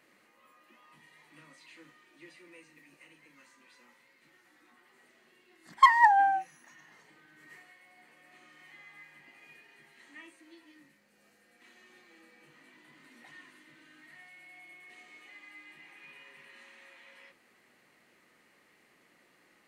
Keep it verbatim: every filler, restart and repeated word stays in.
No, it's true. You're too amazing to be anything less than yourself. Nice to meet you.